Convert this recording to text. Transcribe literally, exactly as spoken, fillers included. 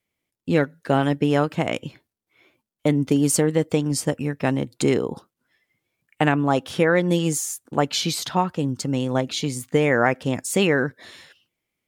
You're going to be okay. And these are the things that you're going to do. And I'm like hearing these, like she's talking to me, like she's there. I can't see her.